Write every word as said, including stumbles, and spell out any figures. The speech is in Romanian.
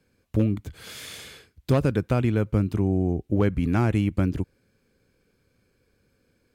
punct toate detaliile pentru webinarii, pentru